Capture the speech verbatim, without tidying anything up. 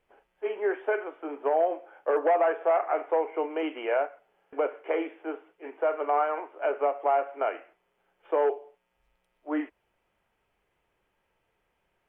senior citizens' home, or what I saw on social media, with cases in Seven Islands as of last night. So we